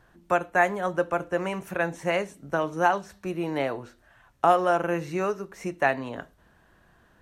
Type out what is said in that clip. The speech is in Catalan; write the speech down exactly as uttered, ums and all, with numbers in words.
Pertany al departament francès dels Alts Pirineus, a la regió d'Occitània.